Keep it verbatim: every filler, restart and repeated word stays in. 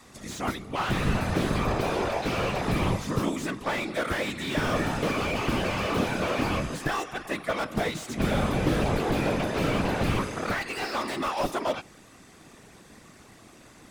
Sonic One, cruising, playing the radio. There's no particular place to go. Riding along in my automobile.